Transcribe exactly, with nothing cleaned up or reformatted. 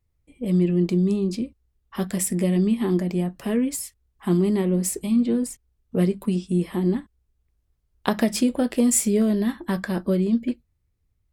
emirundi mingi hakasigaramu ihanga rya Paris hamwe na Los Angeles barikwihiihana. Akakiiko ak'ensi yoona aka Olympic